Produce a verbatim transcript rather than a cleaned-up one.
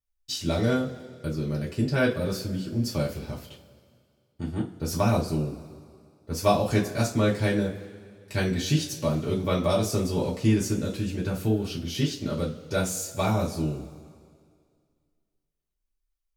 Ich lange also in meiner Kindheit war das für mich unzweifelhaft. Mhm. Das war so. Das war auch jetzt erst mal keine kein Geschichtsband. Irgendwann war das dann so: „Okay, das sind natürlich metaphorische Geschichten“, aber das war so.